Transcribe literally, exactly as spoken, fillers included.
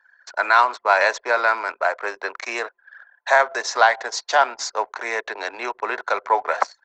announced by S P L M and by President Kiir have the slightest chance of creating a new political progress.